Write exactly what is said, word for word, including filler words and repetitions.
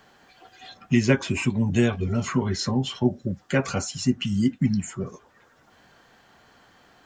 Les axes secondaires de l'inflorescence regroupent quatre à six épillets uniflores.